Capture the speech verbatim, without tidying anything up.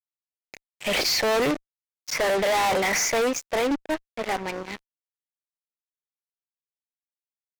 El sol saldrá a las seis treinta de la mañana.